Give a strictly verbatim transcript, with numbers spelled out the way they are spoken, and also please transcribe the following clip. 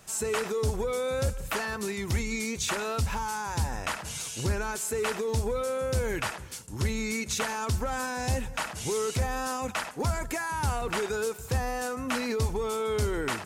Say the word, family, reach up high. When I say the word, reach out right. Work out, work out with a family of words.